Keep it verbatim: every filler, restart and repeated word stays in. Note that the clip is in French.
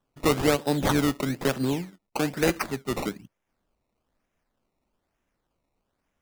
c'est-à-dire Angelo Conterno, complexe et Popoli.